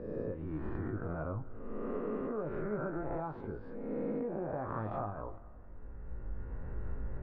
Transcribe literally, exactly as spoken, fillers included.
Hello? You have three hundred Astras. Give me back my child.